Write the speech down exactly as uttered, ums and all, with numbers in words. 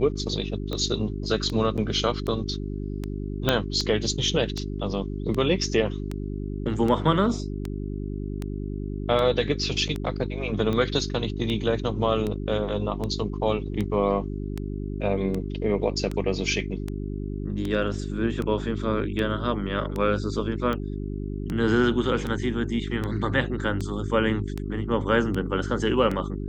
kurz. Also ich habe das in sechs Monaten geschafft und naja, das Geld ist nicht schlecht. Also überleg's dir. Und wo macht man das? Äh, da gibt es verschiedene Akademien. Wenn du möchtest, kann ich dir die gleich nochmal äh, nach unserem Call über, ähm, über WhatsApp oder so schicken. Ja, das würde ich aber auf jeden Fall gerne haben, ja, weil es ist auf jeden Fall eine sehr, sehr gute Alternative, die ich mir mal merken kann, so vor allem, wenn ich mal auf Reisen bin, weil das kannst du ja überall machen.